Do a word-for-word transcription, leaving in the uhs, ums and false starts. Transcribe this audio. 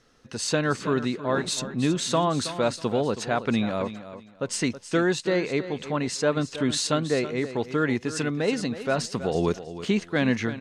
The Center for the Arts New Songs Festival. It's happening, uh, let's see, Thursday, April twenty-seventh through Sunday, April thirtieth. It's an amazing festival with Keith Greninger,